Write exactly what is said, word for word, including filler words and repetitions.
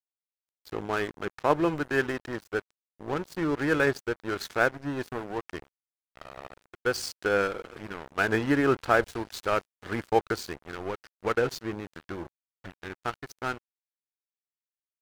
So my, my problem with the elite is that once you realize that your strategy is not working, uh, the best uh, you know managerial types would start refocusing. You know what what else we need to do. In Pakistan,